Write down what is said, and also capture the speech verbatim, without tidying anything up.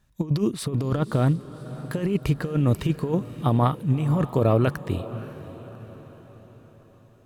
ᱩᱫᱩᱜ ᱥᱚᱫᱚᱨ ᱟᱠᱟᱱ ᱠᱟᱹᱨᱤ ᱴᱷᱤᱠᱟᱹ ᱱᱚᱛᱷᱤ ᱠᱚ ᱟᱢᱟᱜ ᱱᱮᱦᱚᱨ ᱠᱚᱨᱟᱣ ᱞᱟᱹᱠᱛᱤ ᱾